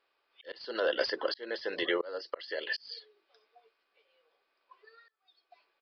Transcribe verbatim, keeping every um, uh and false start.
Es una de las ecuaciones en derivadas parciales.